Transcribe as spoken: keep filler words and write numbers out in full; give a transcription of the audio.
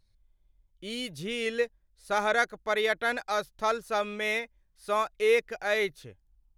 ई झील शहरक पर्यटन स्थल सबमे सँ एक अछि।